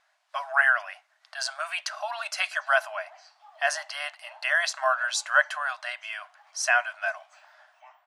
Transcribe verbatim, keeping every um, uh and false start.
but rarely does a movie totally take your breath away, as it did in Darius Martyr's directorial debut, Sound of Metal.